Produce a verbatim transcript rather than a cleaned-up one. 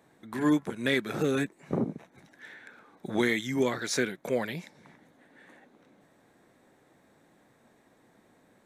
group or neighborhood where you are considered corny,